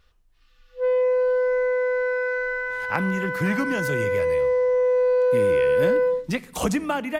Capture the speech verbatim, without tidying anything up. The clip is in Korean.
앞니를 긁으면서 얘기하네요. 예, 예. 이제 거짓말이라